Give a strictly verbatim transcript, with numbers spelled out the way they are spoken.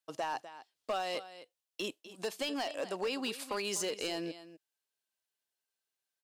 of that. But it, the thing that, the way we phrase it in